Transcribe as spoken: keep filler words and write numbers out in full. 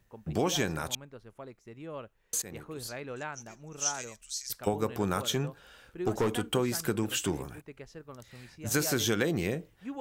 Божия начин се с Бога по начин, по който Той иска да общуваме. За съжаление,